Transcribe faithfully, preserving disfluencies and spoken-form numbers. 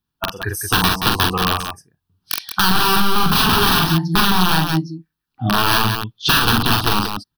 A to keď som mal do relácie. Áno, čo budeme radi? Čo budeme radi? Čo budeme radi?